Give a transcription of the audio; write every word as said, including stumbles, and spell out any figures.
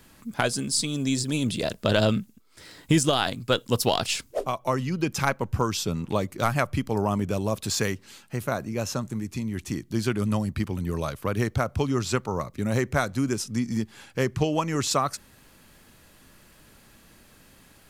hasn't seen these memes yet, but um, he's lying. But let's watch. Uh, are you the type of person, like I have people around me that love to say, hey, Pat, you got something between your teeth. These are the annoying people in your life, right? Hey, Pat, pull your zipper up. You know, hey, Pat, do this. Hey, pull one of your socks.